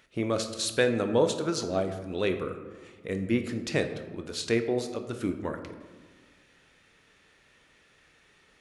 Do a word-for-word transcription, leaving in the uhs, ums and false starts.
He must spend the most of his life in labor and be content with the staples of the food market.